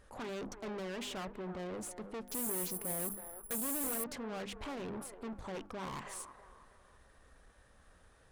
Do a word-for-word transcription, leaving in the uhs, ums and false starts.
quaint and narrow shop windows of fifty years ago are giving way to large panes and plate glass.